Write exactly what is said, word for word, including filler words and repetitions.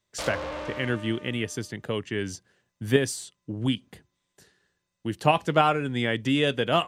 expect to interview any assistant coaches this week. We've talked about it in the idea that, oh,